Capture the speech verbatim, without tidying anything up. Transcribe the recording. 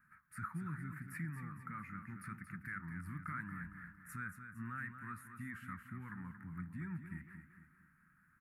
Психологи офіційно кажуть, ну це такий термін, звикання – це найпростіша форма поведінки,